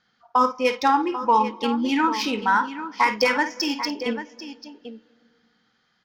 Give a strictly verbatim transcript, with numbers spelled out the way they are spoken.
of the atomic bomb in Hiroshima had devastating impact